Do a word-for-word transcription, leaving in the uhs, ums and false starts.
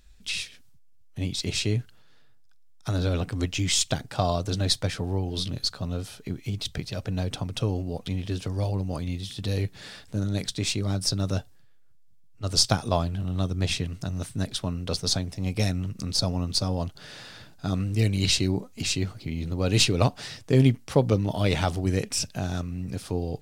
each in each issue, and there's only like a reduced stack card. There's no special rules, and it's kind of it, he just picked it up in no time at all. What he needed to roll and what he needed to do. Then the next issue adds another another stat line and another mission, and the next one does the same thing again, and so on and so on. Um, the only issue, issue, I keep using the word issue a lot, the only problem I have with it um, for